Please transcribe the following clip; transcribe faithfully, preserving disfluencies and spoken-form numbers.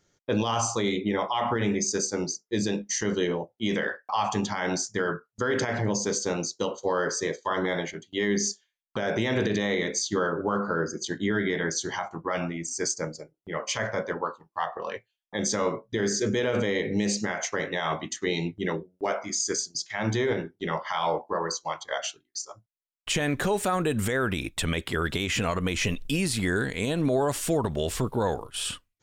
And lastly, you know, operating these systems isn't trivial either. Oftentimes, they're very technical systems built for, say, a farm manager to use. But at the end of the day, it's your workers, it's your irrigators who have to run these systems and, you know, check that they're working properly. And so there's a bit of a mismatch right now between, you know, what these systems can do and, you know, how growers want to actually use them. Chen co-founded Verity to make irrigation automation easier and more affordable for growers.